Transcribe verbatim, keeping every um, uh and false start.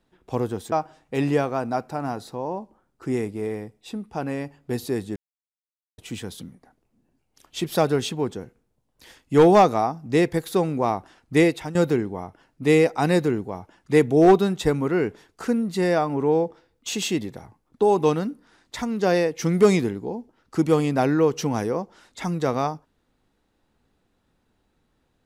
벌어졌어요. 엘리야가 나타나서 그에게 심판의 메시지를 주셨습니다. 십사 절 십오 절 여호와가 내 백성과 내 자녀들과 내 아내들과 내 모든 재물을 큰 재앙으로 치시리라. 또 너는 창자의 중병이 들고 그 병이 날로 중하여 창자가